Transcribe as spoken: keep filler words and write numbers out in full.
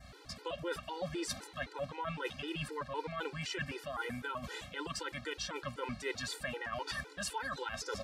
But with all these, like, Pokemon, like eighty-four Pokemon, we should be fine, though it looks like a good chunk of them did just faint out. This Fire Blast doesn't